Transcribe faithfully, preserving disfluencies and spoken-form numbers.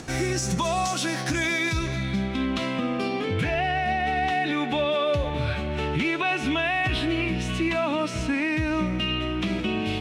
Хист Божих крил, де любов і безмежність Його сил.